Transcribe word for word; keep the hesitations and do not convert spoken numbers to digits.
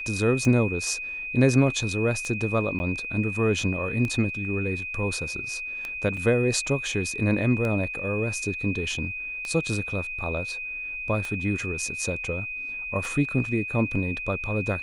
deserves notice, inasmuch as arrested development and reversion are intimately related processes, that various structures in an embryonic or arrested condition, such as a cleft palate, bifid uterus, et cetera, are frequently accompanied by polydactyly